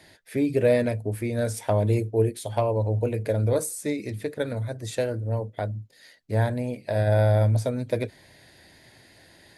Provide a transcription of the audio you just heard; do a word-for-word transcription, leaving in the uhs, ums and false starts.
في جيرانك وفي ناس حواليك وليك صحابك وكل الكلام ده، بس الفكرة ان محدش شاغل دماغه بحد. يعني آه مثلا انت